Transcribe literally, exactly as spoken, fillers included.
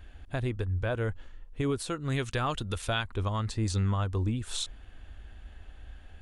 Had he been better, he would certainly have doubted the fact of Auntie's and my beliefs.